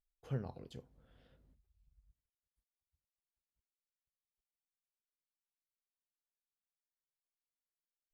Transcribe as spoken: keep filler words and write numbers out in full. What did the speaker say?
困扰了就。